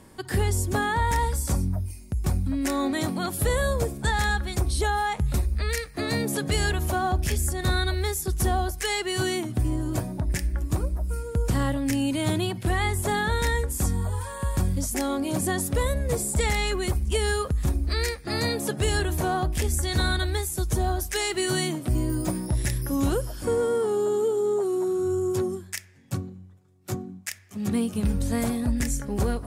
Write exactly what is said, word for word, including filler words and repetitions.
A Christmas, a moment we'll fill with love and joy. Mm-mm, so beautiful, kissing on a mistletoe's, baby, with you. I don't need any presents, as long as I spend this day with you. Mm-mm, so beautiful, kissing on a mistletoe's, baby, with you. Ooh, I'm making plans for what